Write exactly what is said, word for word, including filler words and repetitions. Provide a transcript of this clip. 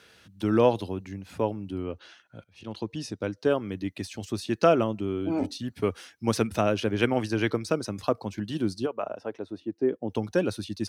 de l'ordre d'une forme de euh, philanthropie, c'est pas le terme, mais des questions sociétales, hein, de, du Mm. type. euh, moi, ça me, enfin, je l'avais jamais envisagé comme ça, mais ça me frappe quand tu le dis de se dire, bah, c'est vrai que la société en tant que telle, la société